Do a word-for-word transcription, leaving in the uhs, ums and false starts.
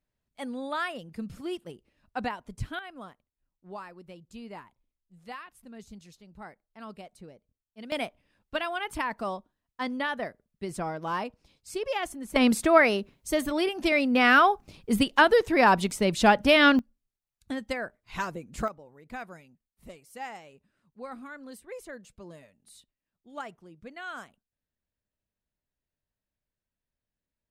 and lying completely about the timeline. Why would they do that? That's the most interesting part, and I'll get to it in a minute. But I want to tackle another bizarre lie. C B S in the same story says the leading theory now is the other three objects they've shot down and that they're having trouble recovering, they say, were harmless research balloons, likely benign.